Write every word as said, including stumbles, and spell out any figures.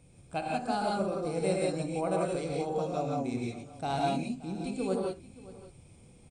కట్నకానుకలు తేలేదని కోడలపై కోపంగా ఉండేది. కానీ ఇంటికి